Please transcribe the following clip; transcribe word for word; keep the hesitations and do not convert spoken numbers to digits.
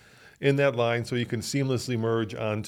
in that line so you can seamlessly merge onto